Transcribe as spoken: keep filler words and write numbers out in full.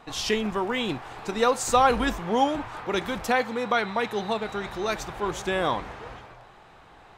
Shane Vereen to the outside with room, but a good tackle made by Michael Huff after he collects the first down.